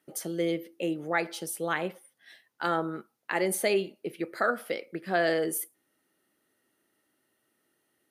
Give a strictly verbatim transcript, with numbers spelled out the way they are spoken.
to live a righteous life. Um, I didn't say if you're perfect, because